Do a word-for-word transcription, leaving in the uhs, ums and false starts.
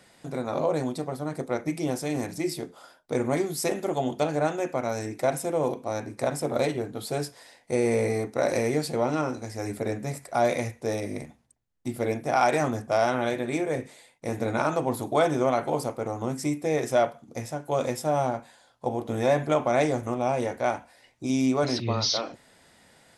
entrenadores, muchas personas que practiquen y hacen ejercicio, pero no hay un centro como tal grande para dedicárselo, para dedicárselo a ellos. Entonces, eh, pra- ellos se van a, hacia diferentes, a- este, diferentes áreas donde están al aire libre, entrenando por su cuenta y toda la cosa, pero no existe esa, esa, co- esa oportunidad de empleo para ellos, no la hay acá. Y bueno, y Así con es. acá.